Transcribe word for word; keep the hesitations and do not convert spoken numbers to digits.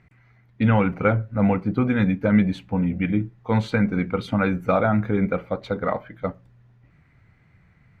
Inoltre, la moltitudine di temi disponibili consente di personalizzare anche l'interfaccia grafica.